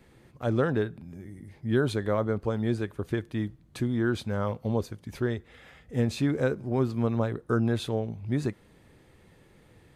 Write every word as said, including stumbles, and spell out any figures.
I learned it years ago. I've been playing music for fifty-two years now, almost fifty-three. And she was one of my initial music